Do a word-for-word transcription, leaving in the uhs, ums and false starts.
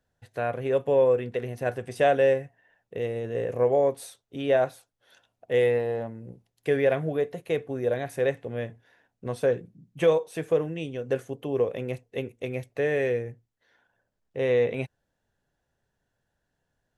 Está regido por inteligencias artificiales, eh, de robots, I As, em, que hubieran juguetes que pudieran hacer esto. Me, no sé, yo si fuera un niño del futuro en, est- en, en este, eh, en